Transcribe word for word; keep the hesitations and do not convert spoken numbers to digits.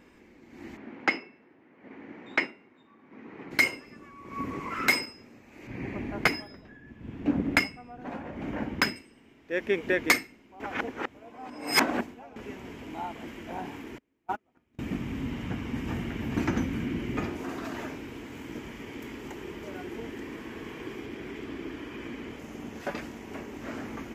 taking taking